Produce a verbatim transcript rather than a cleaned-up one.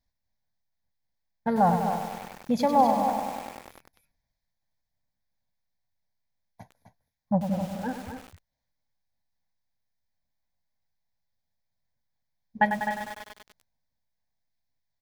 อ๋อเหรอกี่ชั่วโมงโอ้โหมัน